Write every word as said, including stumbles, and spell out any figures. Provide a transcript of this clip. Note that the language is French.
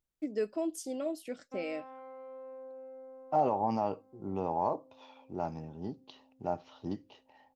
de continents sur Terre? Alors, on a l'Europe, l'Amérique, l'Afrique,